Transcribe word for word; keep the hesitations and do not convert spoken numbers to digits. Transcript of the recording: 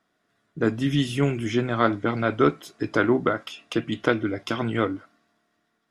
La division du général Bernadotte est à Laubach, capitale de la Carniole.